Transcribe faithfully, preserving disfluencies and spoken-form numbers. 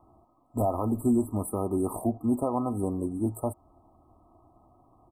در حالی که یک مشاهده خوب میتواند زندگی کسی